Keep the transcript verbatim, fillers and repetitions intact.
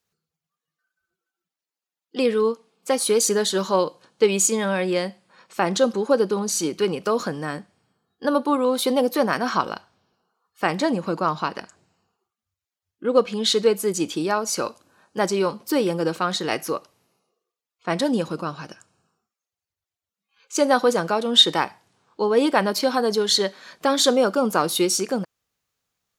例如，在学习的时候，对于新人而言，反正不会的东西对你都很难，那么不如学那个最难的好了，反正你会惯化的。如果平时对自己提要求，那就用最严格的方式来做，反正你也会惯化的。现在回想高中时代，我唯一感到缺憾的就是当时没有更早学习更难。